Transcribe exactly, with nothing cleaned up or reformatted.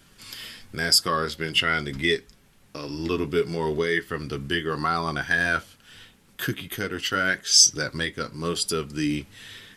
NASCAR has been trying to get a little bit more away from the bigger mile and a half cookie cutter tracks that make up most of the